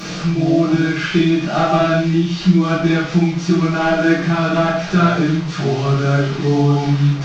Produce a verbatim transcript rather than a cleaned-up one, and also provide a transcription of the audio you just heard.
Mode steht aber nicht nur der funktionale Charakter im Vordergrund.